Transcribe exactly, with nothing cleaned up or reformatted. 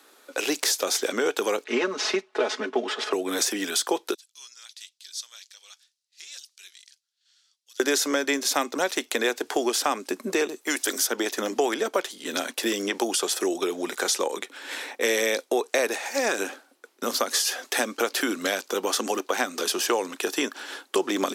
riksdagsledamöter, varav en sitter som är bostadsfrågorna i civilutskottet, under en artikel som verkar vara helt bredvid. Och det som är det intressanta med artikeln är att det pågår samtidigt en del utvecklingsarbete inom de borgerliga partierna kring bostadsfrågor av olika slag. Eh, och är det här någon slags temperaturmätare vad som håller på att hända i socialdemokratin, då blir man